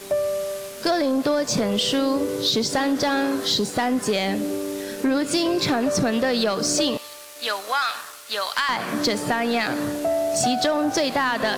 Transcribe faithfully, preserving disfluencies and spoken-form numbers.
哥林多前书十三章十三节，如今常存的有信、有望、有爱这三样，其中最大的